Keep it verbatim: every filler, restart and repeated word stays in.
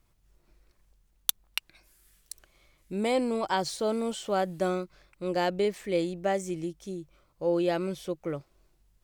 Menu asɔ́ nú swadan nga bé flɛ́ yí basiliki, ɔ yámɛ nsúkɔlɔ.